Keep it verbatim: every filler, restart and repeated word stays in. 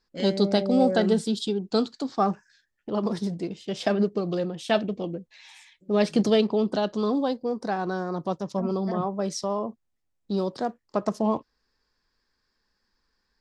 Eu tô até com vontade de assistir, tanto que tu fala. Pelo amor de Deus, é a chave do problema, a chave do problema. Eu acho que tu vai encontrar, tu não vai encontrar na, na plataforma normal, vai só em outra plataforma